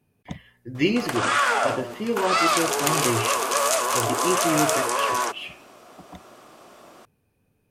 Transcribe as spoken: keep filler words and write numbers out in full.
These groups are the theological foundation of the Ethiopic Church.